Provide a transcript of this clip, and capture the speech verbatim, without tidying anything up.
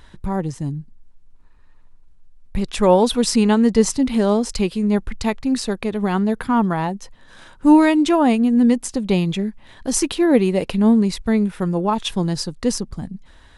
partisan. Patrols were seen on the distant hills, taking their protecting circuit around their comrades, who were enjoying, in the midst of danger, a security that can only spring from the watchfulness of discipline,